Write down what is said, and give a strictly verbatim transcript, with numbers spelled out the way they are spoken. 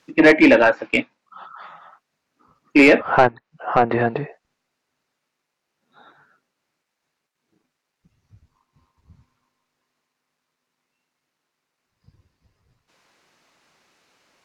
Security लगा सके। Clear? हाँ हाँ जी हाँ जी।